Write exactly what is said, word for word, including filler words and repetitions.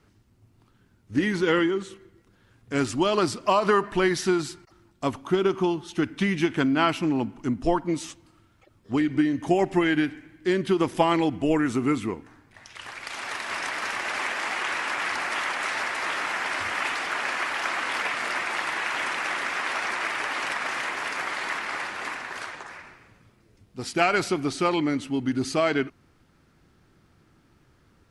These areas, as well as other places of critical strategic and national importance, will be incorporated into the final borders of Israel. The status of the settlements will be decided